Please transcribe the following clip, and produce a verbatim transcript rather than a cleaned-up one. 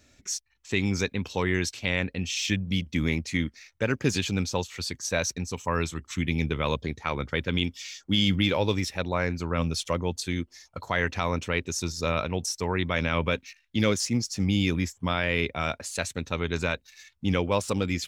things that employers can and should be doing to better position themselves for success insofar as recruiting and developing talent, right? I mean, we read all of these headlines around the struggle to acquire talent, right? This is uh, an old story by now, but, you know, it seems to me, at least my uh, assessment of it is that, you know, while some of these